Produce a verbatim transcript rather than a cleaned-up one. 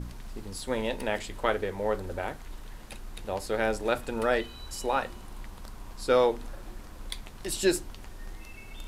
So you can swing it, and actually quite a bit more than the back. It also has left and right slide. So it's just